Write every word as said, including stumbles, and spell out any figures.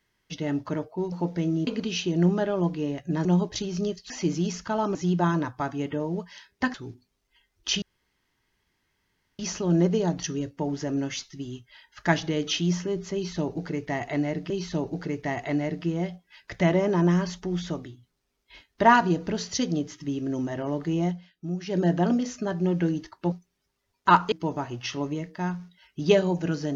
V každém kroku chopení, i když je numerologie na mnoho příznivců si získala nazývána pavědou, tak číslo nevyjadřuje pouze množství. V každé číslici jsou ukryté energie, jsou ukryté energie, které na nás působí. Právě prostřednictvím numerologie můžeme velmi snadno dojít k pokoji a i povahy člověka, jeho vrozený